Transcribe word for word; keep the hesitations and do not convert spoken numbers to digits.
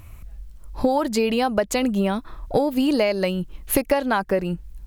ਹੋਰ ਜਿਹੜੀਆਂ ਬਚਣਗੀਆਂ ਉਹ ਵੀ ਲੈ ਲਈਂ, ਫਿਕਰ ਨਾ ਕਰੀਂ.